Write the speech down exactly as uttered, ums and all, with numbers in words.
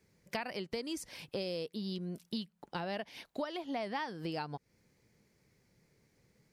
el tenis eh, y, y, a ver, ¿cuál es la edad, digamos?